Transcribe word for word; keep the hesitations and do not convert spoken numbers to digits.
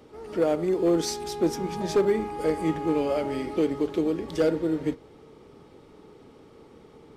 আমি ওর স্পেসিফিকেশন হিসেবেই ইটগুলো আমি তৈরি করতে বলি, যার উপরে